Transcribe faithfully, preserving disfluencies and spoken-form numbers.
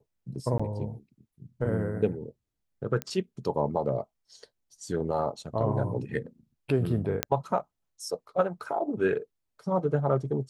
ですね、基本。ああ、えうん、でえ、も、やっぱりチップとかはまだ必要な社会なああ、ので、うん。現金で。まあ、か、そ、あ、でもカードで、カードで払うときも